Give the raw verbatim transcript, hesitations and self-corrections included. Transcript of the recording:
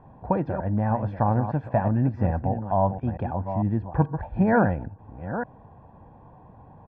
quasar. And now astronomers have found an example of a galaxy that is preparing